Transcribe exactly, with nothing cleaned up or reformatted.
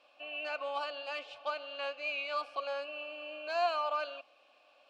إنه الأشقى الذي يصلى النار